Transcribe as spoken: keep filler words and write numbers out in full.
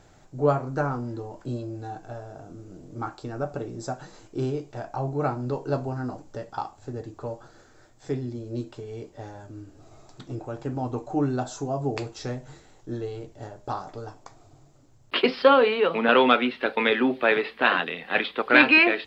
guardando in eh, macchina da presa e eh, augurando la buonanotte a Federico Fellini, che ehm, in qualche modo con la sua voce le eh, parla. Che so io? Una Roma vista come lupa e vestale, aristocratica e